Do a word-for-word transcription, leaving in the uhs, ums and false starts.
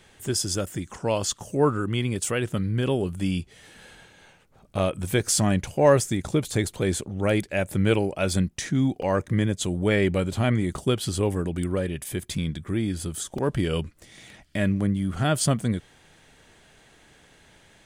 This is at the cross quarter, meaning it's right in the middle of the uh, the fixed sign Taurus. The eclipse takes place right at the middle, as in two arc minutes away. By the time the eclipse is over, it'll be right at fifteen degrees of Scorpio. And when you have something